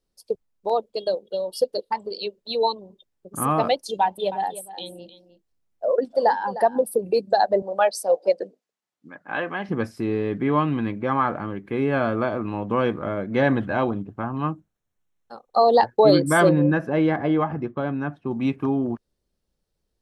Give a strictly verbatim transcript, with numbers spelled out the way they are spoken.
اختبار كده، ولو وصلت لحد بي واحد بس ما اه. كملتش بعديها بقى يعني. قلت لا هكمل في البيت بقى بالممارسة وكده. اي ماشي، بس بي واحد من الجامعة الأمريكية، لا الموضوع يبقى جامد أوي، انت فاهمة. اه لا سيبك كويس بقى من يعني. الناس، اي اي واحد يقيم نفسه بي اتنين